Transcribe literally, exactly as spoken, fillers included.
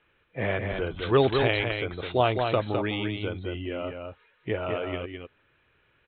and, and the drill tanks and the flying submarines and the uh, yeah, you know, you know